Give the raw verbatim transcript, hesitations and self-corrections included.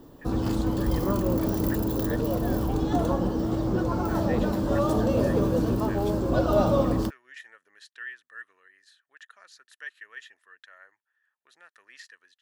Solution of the mysterious burglaries, which caused such speculation for a time, was not the least of his